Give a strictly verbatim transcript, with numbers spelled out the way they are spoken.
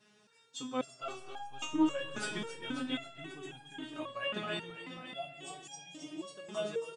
Sobald da, da was Spurweite gibt, werden wir den Infos natürlich auch weiterleiten. Dann gesagt, so richtig Osterpause.